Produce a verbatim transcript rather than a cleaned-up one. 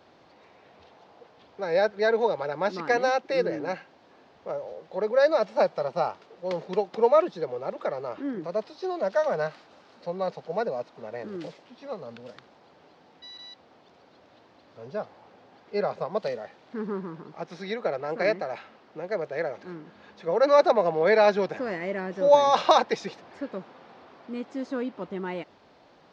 まあ や, やる方がまだマシかな程度やな、まあねうんまあ、これぐらいの厚さやったらさこの 黒, 黒マルチでもなるからな、うん、ただ土の中がなそんなそこまでは厚くなれへんの、うん、土は何度ぐらいなんじゃエラーさまたエラー厚すぎるから何回やったら、ね、何回またエラーだった、うん、違う俺の頭がもうエラー状態そうやエラー状態ほわーってしてきたちょっと熱中症一歩手前や